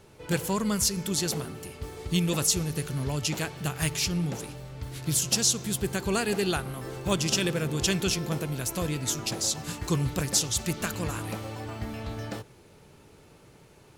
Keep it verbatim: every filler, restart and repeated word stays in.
Performance entusiasmanti, innovazione tecnologica da action movie. Il successo più spettacolare dell'anno. Oggi celebra duecentocinquantamila storie di successo con un prezzo spettacolare.